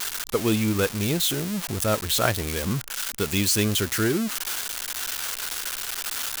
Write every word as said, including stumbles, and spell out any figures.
But will you let me assume, without reciting them, that these things are true?